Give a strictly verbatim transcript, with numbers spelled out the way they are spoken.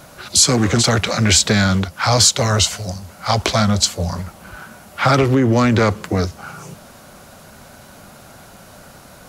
so we can start to understand how stars form, how planets form. How did we wind up with